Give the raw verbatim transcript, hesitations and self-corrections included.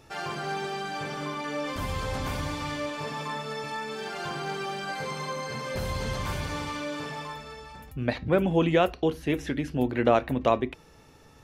महकमा माहौलियात और safe city smoke radar के मुताबिक